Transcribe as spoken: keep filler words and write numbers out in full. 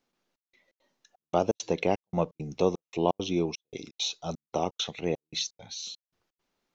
Va destacar com a pintor de flors i ocells, amb tocs realistes.